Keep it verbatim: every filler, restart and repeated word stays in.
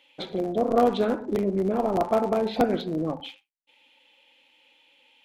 L'esplendor roja il·luminava la part baixa dels ninots.